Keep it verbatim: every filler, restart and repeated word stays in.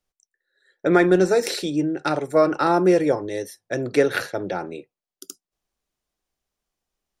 Y mae mynyddoedd Llŷn, Arfon a Meirionnydd yn gylch amdani.